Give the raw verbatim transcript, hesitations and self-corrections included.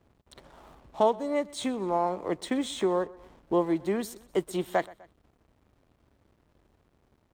Holding it too long or too short will reduce its effectiveness.